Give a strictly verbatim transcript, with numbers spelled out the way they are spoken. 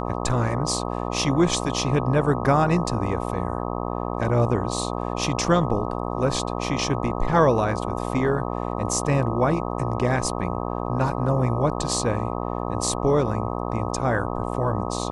At times, she wished that she had never gone into the affair. At others, she trembled lest she should be paralyzed with fear and stand white and gasping, not knowing what to say, and spoiling the entire performance.